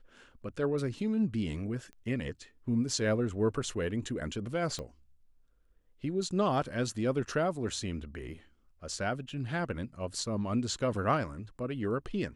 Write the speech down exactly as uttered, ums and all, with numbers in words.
but there was a human being within it whom the sailors were persuading to enter the vessel. He was not, as the other travelers seemed to be, a savage inhabitant of some undiscovered island, but a European.